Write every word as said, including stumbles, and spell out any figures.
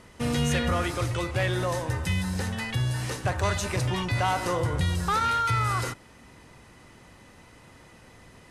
Se provi col coltello, t'accorgi che è spuntato. Ah!